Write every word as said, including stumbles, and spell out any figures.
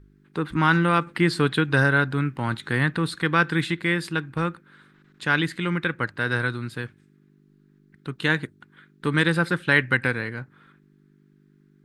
तो मान लो आपकी सोचो देहरादून पहुंच गए हैं, तो उसके बाद ऋषिकेश लगभग चालीस किलोमीटर पड़ता है देहरादून से। तो क्या, तो मेरे हिसाब से फ़्लाइट बेटर रहेगा।